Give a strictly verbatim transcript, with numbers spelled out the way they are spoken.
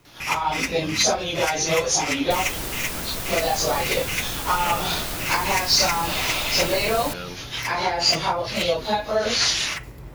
Um, and some of you guys know it, some of you don't, but that's what I do. Um, I have some tomato, I have some jalapeno peppers,